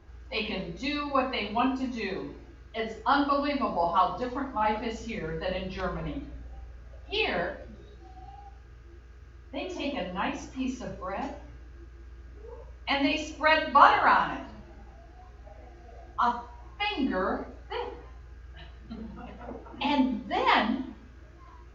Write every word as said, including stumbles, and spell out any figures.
They can do what they want to do. It's unbelievable how different life is here than in Germany. Here, they take a nice piece of bread and they spread butter on it. A finger thick. And then